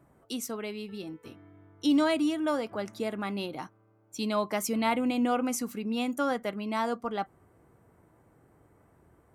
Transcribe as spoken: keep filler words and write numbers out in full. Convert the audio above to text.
y sobreviviente, y no herirlo de cualquier manera, sino ocasionar un enorme sufrimiento determinado por la